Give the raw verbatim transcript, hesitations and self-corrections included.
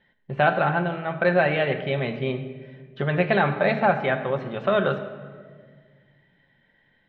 Estaba trabajando en una empresa de I A de aquí de Medellín. Yo pensé que la empresa hacía todos ellos solos.